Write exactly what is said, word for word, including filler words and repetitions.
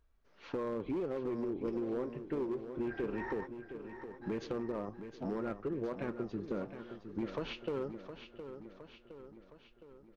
So here, when you when you wanted to create a report based on the model, what happens is that we first uh, we first uh, we first uh, we first uh,